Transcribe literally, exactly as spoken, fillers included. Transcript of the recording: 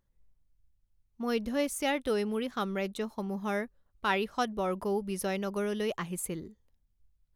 মধ্য এছিয়াৰ তৈমুৰি সাম্ৰাজ্যসমূহৰ পাৰিষদবৰ্গও বিজয়নগৰলৈ আহিছিল।